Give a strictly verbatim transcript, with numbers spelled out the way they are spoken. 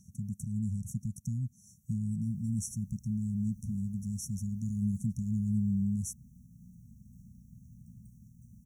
tedy tréner architektov, nemyslíte potom nejaký projekt, kde sa zaoberá nejakým plánovaním mesta?